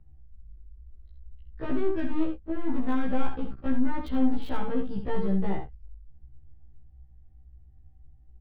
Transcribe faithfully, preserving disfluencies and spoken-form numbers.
कदे कदे ऊंघ नां दा इक पंजवां छंद शामल कीता जंदा है।